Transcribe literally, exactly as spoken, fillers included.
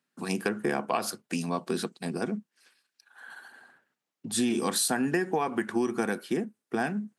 वहीं करके आप आ सकती हैं वापस अपने घर। जी, और संडे को आप बिठूर का रखिए प्लान।